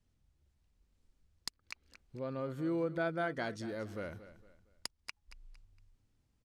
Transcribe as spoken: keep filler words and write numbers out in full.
Ʋɔnɔviwo dada gadzi eve.